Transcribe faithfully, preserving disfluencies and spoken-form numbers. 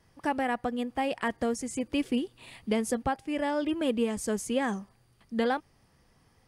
kamera pengintai atau C C T V dan sempat viral di media sosial. Dalam